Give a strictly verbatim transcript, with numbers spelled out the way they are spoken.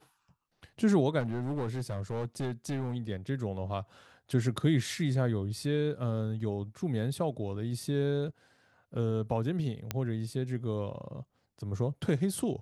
就是我感觉，如果是想说借借用一点这种的话，就是可以试一下有一些嗯、呃、有助眠效果的一些呃保健品，或者一些这个怎么说褪黑素，